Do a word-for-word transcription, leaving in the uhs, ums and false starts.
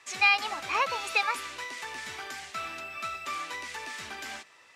市内にも耐えてみせます。